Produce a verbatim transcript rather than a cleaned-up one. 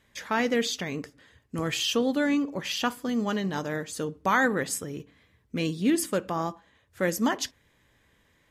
try their strength, nor shouldering or shuffling one another so barbarously, may use football for as much